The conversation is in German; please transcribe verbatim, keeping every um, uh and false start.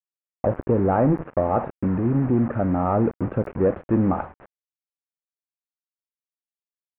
Auf der Leinpfad neben dem Kanal unterquert den Mast.